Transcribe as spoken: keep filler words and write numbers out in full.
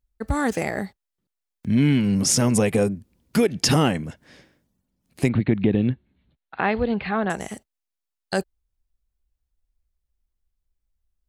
bar there. Mmm, sounds like a good time. Think we could get in? I wouldn't count on it.